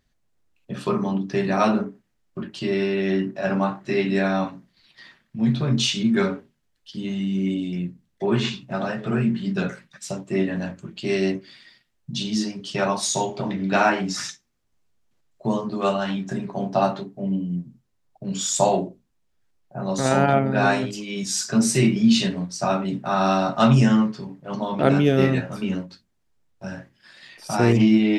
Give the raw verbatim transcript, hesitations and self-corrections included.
reformando o telhado, porque era uma telha muito antiga que hoje ela é proibida, essa telha, né? Porque dizem que ela solta um gás quando ela entra em contato com, com o sol. Ela solta um Ah, gás cancerígeno, sabe? A, amianto é o nome da telha, amianto. amianto. É. Sei.